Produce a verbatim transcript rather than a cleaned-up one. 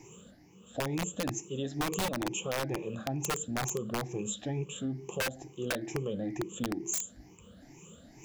For instance, it is working on a trial that enhances muscle growth and strength through pulsed electromagnetic fields.